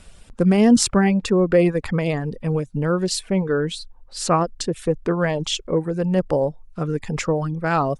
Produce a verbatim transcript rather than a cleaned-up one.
The man sprang to obey the command and with nervous fingers sought to fit the wrench over the nipple of the controlling valve.